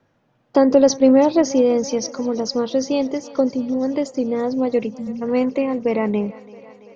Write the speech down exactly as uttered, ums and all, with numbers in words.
Tanto las primeras residencias como las más recientes continúan destinadas mayoritariamente al veraneo.